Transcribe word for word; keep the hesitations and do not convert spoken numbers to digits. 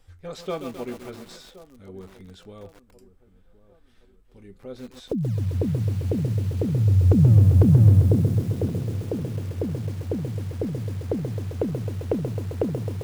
Yeah, let's start with Body and Presence. They're working as well. Body and Presence.